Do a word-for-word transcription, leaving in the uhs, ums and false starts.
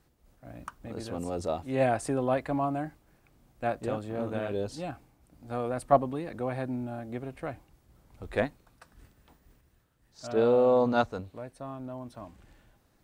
right? Maybe this one was off. Yeah, see the light come on there? That tells yep. you oh, that. There it is. Yeah, so that's probably it. Go ahead and uh, give it a try. Okay. Still uh, nothing. Lights on, no one's home.